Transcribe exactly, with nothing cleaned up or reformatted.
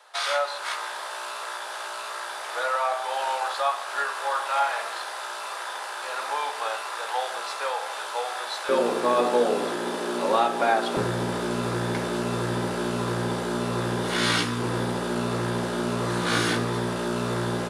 Better off going over something three or four times in a movement than holding it still. Just holding it still will cause holes a lot faster.